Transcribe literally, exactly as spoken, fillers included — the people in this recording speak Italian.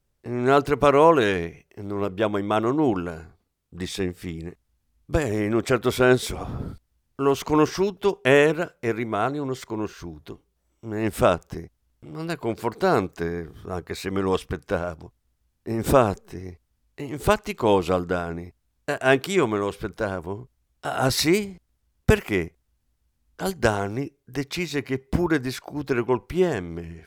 In altre parole, non abbiamo in mano nulla, disse infine. Beh, in un certo senso, lo sconosciuto era e rimane uno sconosciuto. E infatti, non è confortante, anche se me lo aspettavo. Infatti, infatti cosa, Aldani? Eh, anch'io me lo aspettavo. Ah, sì? Perché? Aldani decise che pure discutere col P M